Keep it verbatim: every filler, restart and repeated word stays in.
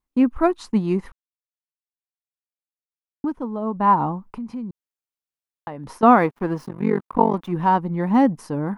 He approached the youth with a low bow, continued, "I am sorry for the severe cold you have in your head, sir.